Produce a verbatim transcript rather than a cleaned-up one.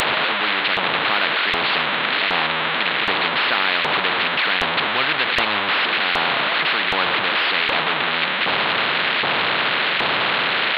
when you're talking about product creation and you know, predicting style, predicting trend, what are the things uh, for your that say Evergreen?